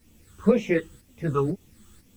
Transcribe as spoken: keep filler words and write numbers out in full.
push it to the